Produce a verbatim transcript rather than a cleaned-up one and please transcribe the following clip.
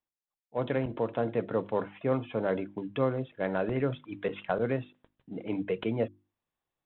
Otra importante proporción son agricultores, ganaderos y pescadores en pequeña escala.